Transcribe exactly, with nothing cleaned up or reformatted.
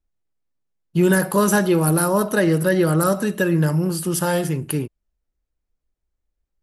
Y una cosa llevó a la otra y otra llevó a la otra y terminamos, tú sabes en qué.